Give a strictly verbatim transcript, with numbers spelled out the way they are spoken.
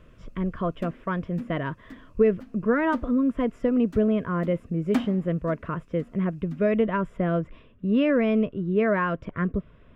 and culture front and center. We've grown up alongside so many brilliant artists, musicians, and broadcasters, and have devoted ourselves year in, year out to amplify